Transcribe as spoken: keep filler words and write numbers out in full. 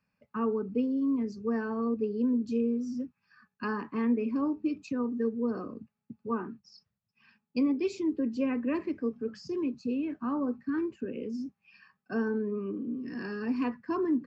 our being as well, the images, uh, and the whole picture of the world at once. In addition to geographical proximity, our countries um, uh, have common